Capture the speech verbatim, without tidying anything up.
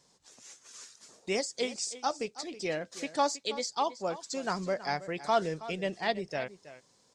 This is a bit trickier because it is awkward to number every column in an editor.